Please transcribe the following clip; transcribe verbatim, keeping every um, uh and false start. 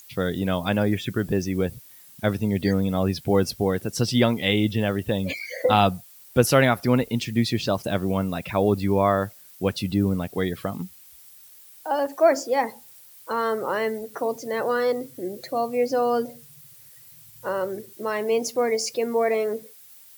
for, you know, I know you're super busy with everything you're doing and all these board sports at such a young age and everything. Uh, but starting off, do you want to introduce yourself to everyone, like how old you are, what you do, and like where you're from? Uh, of course, yeah. Um, I'm Colton Etwine. I'm twelve years old. Um, my main sport is skimboarding.